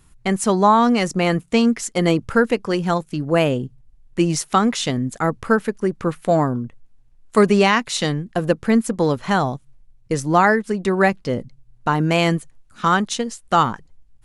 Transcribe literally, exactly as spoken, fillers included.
And so long as man thinks in a perfectly healthy way, these functions are perfectly performed. For the action of the principle of health is largely directed by man's conscious thought